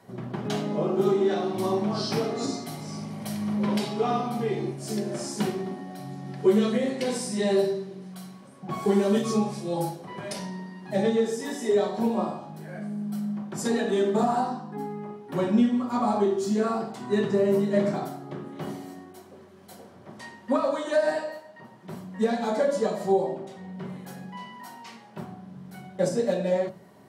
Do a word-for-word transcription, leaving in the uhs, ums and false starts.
Hallelujah, Mama Shots. Gambe Tennessee. When you make us here, when you meet him for, and then you see your coma, say that the bar when him about Betia, the day eka. Well, we are, yeah, I catch you for. I say, and then